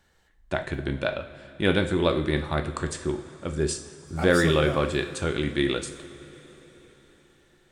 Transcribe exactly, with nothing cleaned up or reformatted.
that could have been better. You know, I don't feel like we're being hypercritical of this very Absolutely low not. budget, totally B-list.